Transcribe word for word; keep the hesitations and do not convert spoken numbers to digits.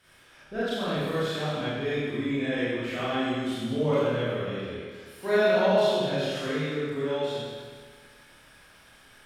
That's when I first got my big green egg, which I use more than ever lately. Fred also has Traeger grills.